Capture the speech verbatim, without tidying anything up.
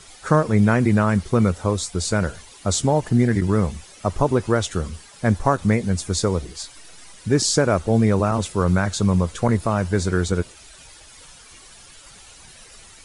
Currently ninety-nine Plymouth hosts the center, a small community room, a public restroom, and park maintenance facilities. This setup only allows for a maximum of twenty-five visitors at a